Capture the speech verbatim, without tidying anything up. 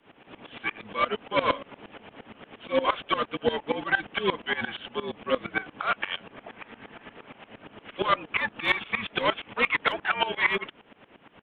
sitting by the bar. So I start to walk over there to him, being a smooth brother that I am. Before I can get there, she starts freaking, don't come over here with